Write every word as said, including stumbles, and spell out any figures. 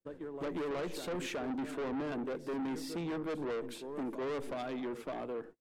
Let your light so shine before men that they may see your good works and glorify your Father